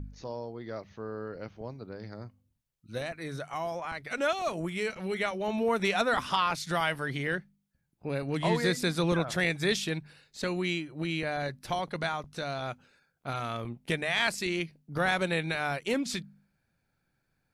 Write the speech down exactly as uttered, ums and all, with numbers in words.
That's all we got for F one today, huh? That is all I got. No, we we got one more. The other Haas driver here. We'll, we'll use oh, yeah, this as a little yeah. transition. So we we uh, talk about uh, um, Ganassi grabbing an uh, IMSA